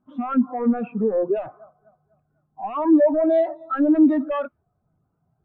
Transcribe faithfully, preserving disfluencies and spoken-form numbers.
खान पड़ना शुरू हो गया। आम लोगों ने अंजुमन के कार